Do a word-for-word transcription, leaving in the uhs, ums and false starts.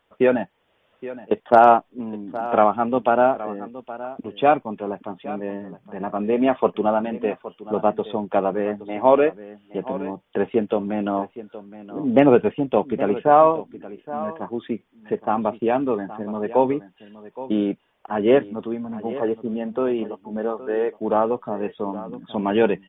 está, está trabajando para, trabajando eh, para luchar eh, contra la expansión de, de la pandemia. Afortunadamente, los datos son cada vez mejores. Ya tenemos trescientos menos, menos de trescientos hospitalizados. Nuestras U C I se están vaciando de enfermos de COVID. Y ayer no tuvimos ningún fallecimiento y los números de curados cada vez son, son mayores.